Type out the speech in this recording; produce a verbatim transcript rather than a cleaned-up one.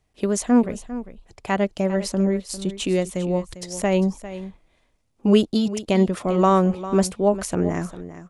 He was hungry, but Karak gave her some roots to chew as they walked, saying, "We eat again before long, must walk some now."